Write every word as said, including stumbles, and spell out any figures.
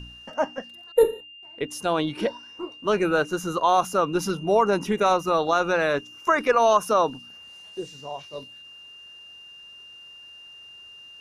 It's snowing. You can't. Look at this. This is awesome. This is more than two thousand eleven, and it's freaking awesome. This is awesome.